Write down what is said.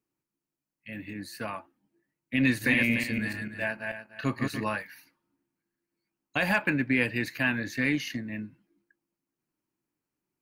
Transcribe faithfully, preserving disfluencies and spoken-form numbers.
in his uh, in his veins, and then that, that took his life. I happened to be at his canonization, and